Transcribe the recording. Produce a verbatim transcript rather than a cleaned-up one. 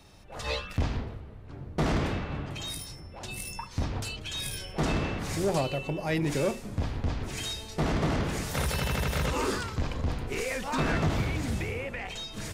Oha, da kommen einige.